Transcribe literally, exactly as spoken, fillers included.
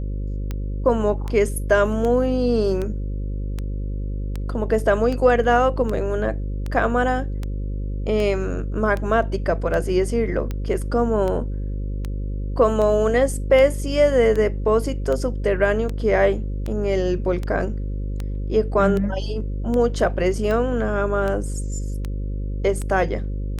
como que está muy, como que está muy guardado como en una cámara eh, magmática, por así decirlo, que es como, como una especie de depósito subterráneo que hay en el volcán. Y cuando Ujú. hay mucha presión, nada más estalla.